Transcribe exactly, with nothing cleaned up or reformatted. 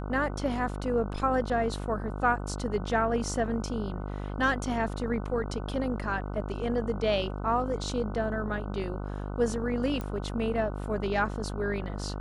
not to have to apologize for her thoughts to the Jolly Seventeen, not to have to report to Kennicott at the end of the day all that she had done or might do, was a relief which made up for the office weariness.